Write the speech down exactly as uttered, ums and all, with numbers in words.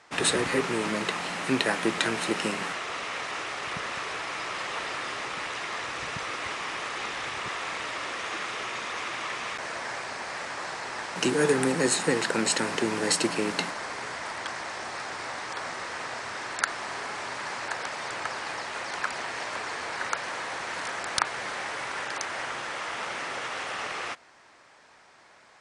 to side head movement in rapid tongue flicking. The other male as well comes down to investigate.